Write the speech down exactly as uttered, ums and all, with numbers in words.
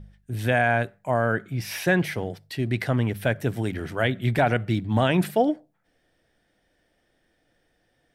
that are essential to becoming effective leaders, right? You got to be mindful.